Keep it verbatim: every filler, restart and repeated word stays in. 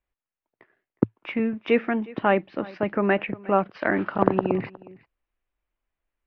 Two different types of psychometric plots are in common use.